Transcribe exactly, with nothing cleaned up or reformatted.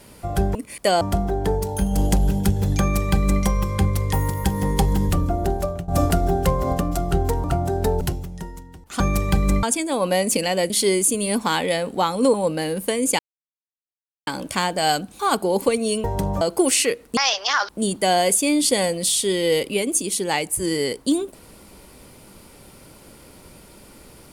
的。好，现在我们请来的是悉尼华人王璐，我们分享他的跨国婚姻的故事。哎，你好，你的先生是原籍是来自英国。